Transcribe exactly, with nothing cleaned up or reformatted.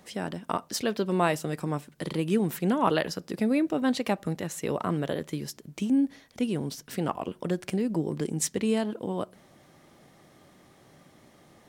Fjärde. Ja, slutet på maj som vi kommer ha regionfinaler. Så att du kan gå in på venturecup punkt se och anmäla dig till just din regions final. Och dit kan du gå och bli inspirerad och